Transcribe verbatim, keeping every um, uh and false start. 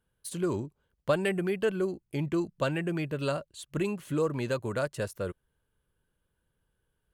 టెస్టులు పన్నెండు మీటర్లు ఇంటూ పన్నెండు మీటర్ల స్ప్రింగ్ ఫ్లోర్ మీద కూడా చేస్తారు.